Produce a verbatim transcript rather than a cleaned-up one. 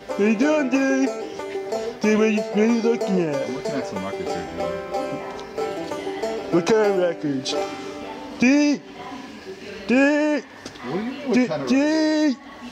What are you doing, dude? Dude, what are you, what are you looking at? I'm looking at some records here, dude. What kind of records? D! D! What do you mean, what kind of records? D!